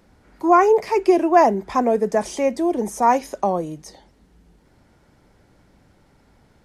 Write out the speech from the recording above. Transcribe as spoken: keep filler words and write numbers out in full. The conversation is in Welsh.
Gwain Caegirwen pan oedd y darlledwr yn saith oed.